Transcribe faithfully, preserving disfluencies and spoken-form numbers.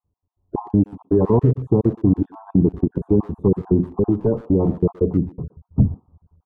Historiador, fue distinguido en la investigación sociohistórica y arqueológica.